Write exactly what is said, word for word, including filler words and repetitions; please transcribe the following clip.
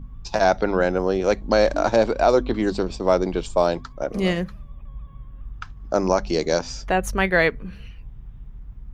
happen randomly. Like my, I have other computers are surviving just fine. I don't yeah. know. Unlucky, I guess. That's my gripe.